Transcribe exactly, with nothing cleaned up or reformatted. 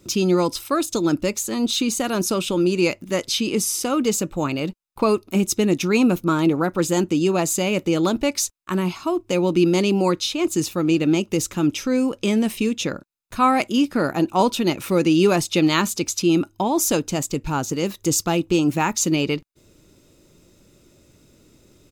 eighteen-year-old's first Olympics, and she said on social media that she is so disappointed. Quote, "It's been a dream of mine to represent the U S A at the Olympics, and I hope there will be many more chances for me to make this come true in the future." Kara Eker, an alternate for the U S gymnastics team, also tested positive despite being vaccinated.